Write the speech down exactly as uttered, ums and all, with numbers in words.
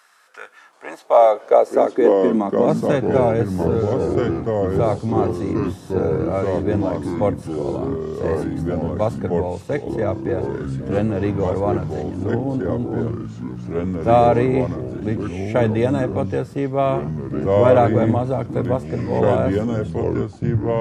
Principā, kā sāku iet pirmā klasē, tā es sāku mācības arī vienlaikus sporta skolā. Basketbola sekcijā pie trenera Igora Vanadziņa. Un, un, un tā arī līdz šai dienai patiesībā vairāk vai mazāk te basketbolā esmu.